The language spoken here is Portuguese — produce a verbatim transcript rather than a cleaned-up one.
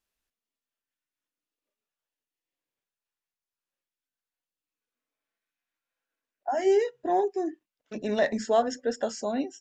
Aí, pronto. Em, le- em suaves prestações.